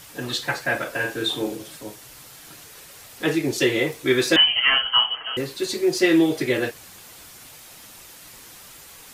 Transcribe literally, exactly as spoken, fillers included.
and just cascade back down to the small waterfall. As you can see here, we've assembled, just so you can see them all together.